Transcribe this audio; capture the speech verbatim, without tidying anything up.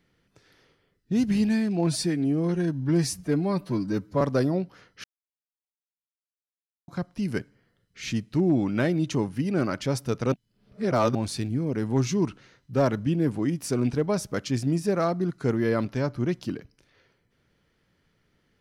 Ei bine, monseniore, blestematul de Pardaion captive. Și tu n-ai nicio vină în această trădare. Era, monseniore, vă jur, dar binevoiți să-l întrebați pe acest mizerabil căruia i-am tăiat urechile.